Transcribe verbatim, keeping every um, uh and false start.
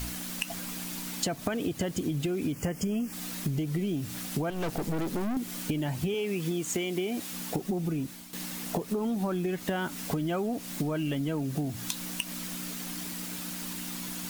capanɗe tati e jowi e tati degree walla ko ɓuri ɗum ina heewi hiisende ko ɓuɓri ko ɗum hollirta ko nyawu walla nyawu ngu.